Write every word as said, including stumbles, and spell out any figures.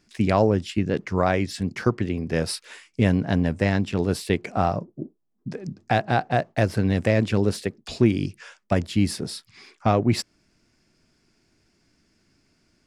theology that drives interpreting this in an evangelistic, uh, a, a, as an evangelistic plea by Jesus. Uh, we